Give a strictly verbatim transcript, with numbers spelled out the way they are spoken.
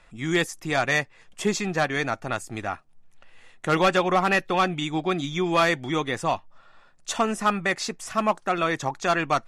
유에스티알의 최신 자료에 나타났습니다. 결과적으로 한 해 동안 미국은 이유와의 무역에서 천삼백십삼억 달러의 적자를 봤다.